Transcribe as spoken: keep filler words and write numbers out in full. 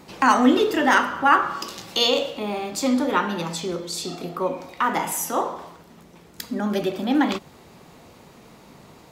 ha un litro d'acqua e eh, cento grammi di acido citrico. Adesso non vedete me, ma